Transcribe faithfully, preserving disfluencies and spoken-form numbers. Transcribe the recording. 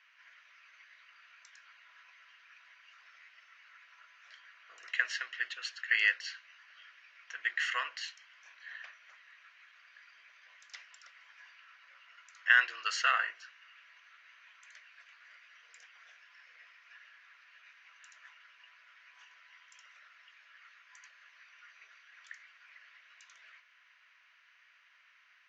We can simply just create the big front, and on the side